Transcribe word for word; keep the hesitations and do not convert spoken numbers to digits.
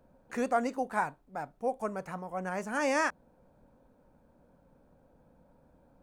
คือตอนนี้กูขาดแบบพวกคนมาทำออร์แกไนซ์ให้ฮะ